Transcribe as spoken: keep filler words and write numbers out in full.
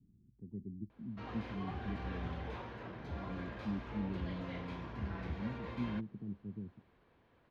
какой-то бессмысленный смысл. Мы пытались смотреться.